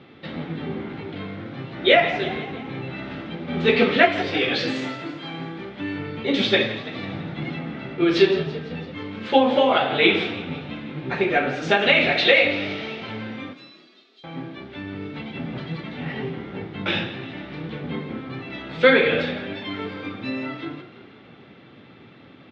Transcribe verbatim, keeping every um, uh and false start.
Yes, the complexity of it is interesting. It was in four four, I believe. I think that was the seven eight, actually. Very good.